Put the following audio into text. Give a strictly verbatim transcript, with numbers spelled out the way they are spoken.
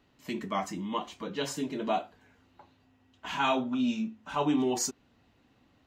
think about it much, but just thinking about how we how we more